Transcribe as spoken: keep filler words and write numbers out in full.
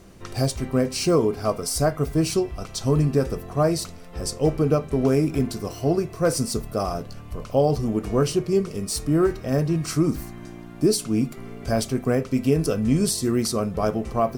Pastor Grant showed how the sacrificial, atoning death of Christ has opened up the way into the holy presence of God for all who would worship Him in spirit and in truth. This week, Pastor Grant begins a new series on Bible prophecy